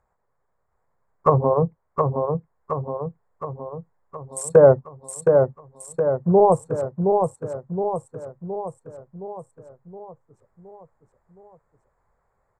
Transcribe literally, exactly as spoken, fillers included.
Aham, aham, aham, aham, aham. Certo, certo, certo. Nossa, nossa, nossa, nossa, nossa, nossa, nossa, nossa.